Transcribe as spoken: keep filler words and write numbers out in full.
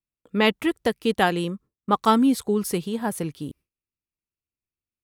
Matric تک کی تعلیم مقامی اسکول سے ہی حاصل کی۔